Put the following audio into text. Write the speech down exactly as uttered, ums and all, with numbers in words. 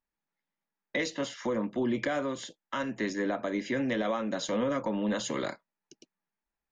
Estos fueron publicados antes de la aparición de la banda sonora como una sola.